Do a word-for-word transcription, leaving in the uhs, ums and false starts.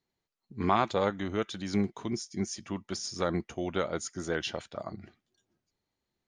Mader gehörte diesem Kunstinstitut bis zu seinem Tode als Gesellschafter an.